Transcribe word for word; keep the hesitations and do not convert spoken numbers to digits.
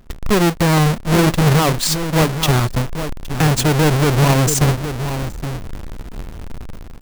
put it down Wharton House, Whitechapel, answered Edward Mollison.